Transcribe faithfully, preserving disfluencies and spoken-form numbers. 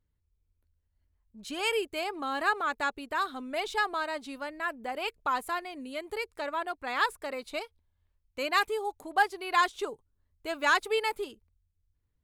જે રીતે મારા માતા પિતા હંમેશાં મારા જીવનના દરેક પાસાને નિયંત્રિત કરવાનો પ્રયાસ કરે છે, તેનાથી હું ખૂબ જ નિરાશ છું. તે વાજબી નથી.